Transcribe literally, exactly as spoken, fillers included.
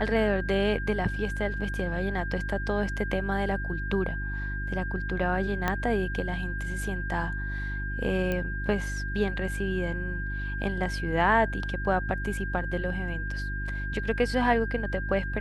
alrededor de, de la fiesta del Festival Vallenato está todo este tema de la cultura, de la cultura vallenata y de que la gente se sienta eh, pues bien recibida en, en la ciudad y que pueda participar de los eventos. Yo creo que eso es algo que no te puedes perder.